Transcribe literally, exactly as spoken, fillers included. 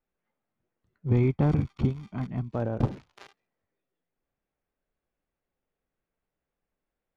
Waiter, king and emperor.